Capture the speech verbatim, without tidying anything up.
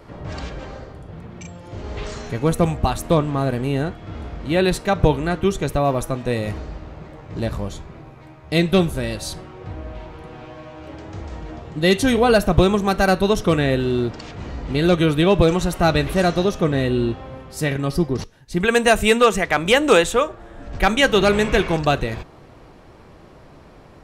que cuesta un pastón, madre mía. Y el Scapognathus, que estaba bastante lejos. Entonces, de hecho igual hasta podemos matar a todos con el... Miren lo que os digo, podemos hasta vencer a todos con el Cernosuchus. Simplemente haciendo, o sea, cambiando eso, cambia totalmente el combate.